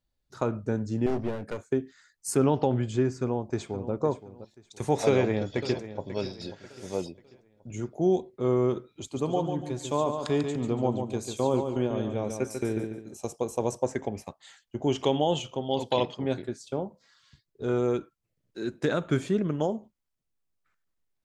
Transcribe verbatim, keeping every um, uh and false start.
d'un dîner ou bien un café, selon ton budget, selon tes choix, d'accord? Je te forcerai Alors, rien, t'inquiète pas. vas-y, vas-y. Du coup, euh, je te demande une question, après tu me demandes une question, et le premier arrivé à sept, c'est, ça, se passe- ça va se passer comme ça. Du coup, je commence, je commence Ok, par la ok. première question. Euh, T'es un peu film, non?